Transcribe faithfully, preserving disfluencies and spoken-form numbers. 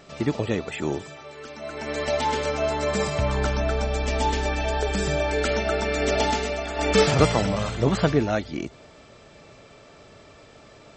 这里讲下也不休。这个动嘛，老不上边来也。